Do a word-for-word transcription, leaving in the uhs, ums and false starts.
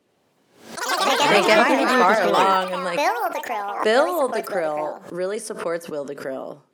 They get really far along. I'm like, Bill the Krill. Bill the Krill really supports Will the Krill.